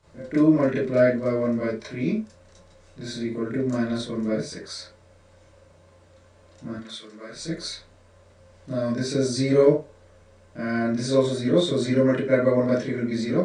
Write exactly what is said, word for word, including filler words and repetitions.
two multiplied by one by three, this is equal to minus one by six. Minus one by six. Now this is zero and this is also zero, so zero multiplied by one by three will be zero.